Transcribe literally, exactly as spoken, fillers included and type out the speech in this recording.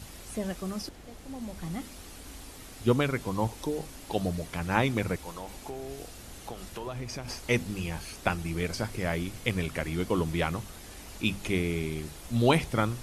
¿Se reconoce usted como mocaná? Yo me reconozco como mocaná y me reconozco con todas esas etnias tan diversas que hay en el Caribe colombiano y que muestran